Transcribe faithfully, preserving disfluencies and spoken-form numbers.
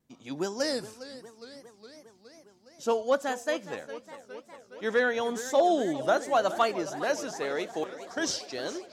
you will live. So what's at stake there? Your very own soul. That's why the fight is necessary for a Christian.